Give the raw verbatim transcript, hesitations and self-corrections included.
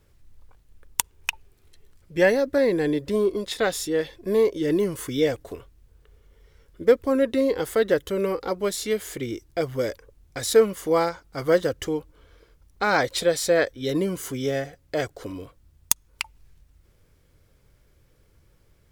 Beaeɛ bɛn na ne din nkyerɛaseɛ ne yɛne mfuyɛɛ ko. Bepɔ no din Afadjato no abɔseɛ firi ɛhɔ asɛmfua Avadjato a kyerɛ sɛ yɛne mfuyɛɛ ɛɛko mu.